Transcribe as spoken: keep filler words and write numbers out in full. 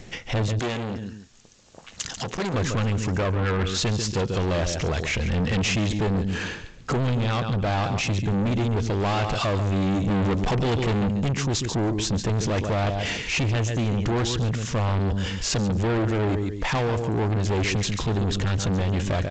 has been uh, pretty much running for governor since the, the last election, and, and she's been going out and about, and she's been meeting with a lot of the, the Republican interest groups and things like that. She has the endorsement from some very, very powerful organizations, including Wisconsin Manufacturing